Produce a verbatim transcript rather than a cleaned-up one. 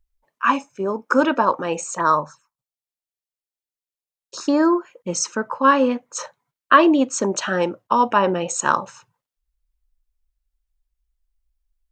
I feel good about myself. Q is for quiet. I need some time all by myself.